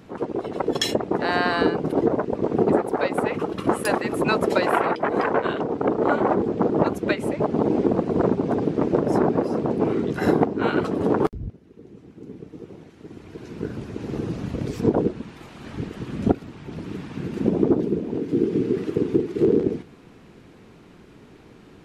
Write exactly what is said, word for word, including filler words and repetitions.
And is it spicy? He said it's not spicy. Not spicy?